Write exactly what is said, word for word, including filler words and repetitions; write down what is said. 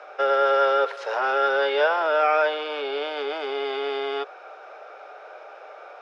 يا عين